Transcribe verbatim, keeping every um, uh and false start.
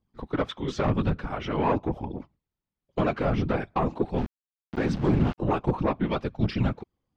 Geografskog zavoda kaže o alkoholu. Ona kaže da je alkohol bezbojna, lako hlapiva tekućina